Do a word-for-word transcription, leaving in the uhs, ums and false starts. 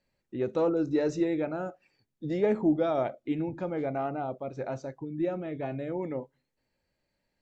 Y yo todos los días iba y ganaba, liga y jugaba, y nunca me ganaba nada, parce. Hasta que un día me gané uno.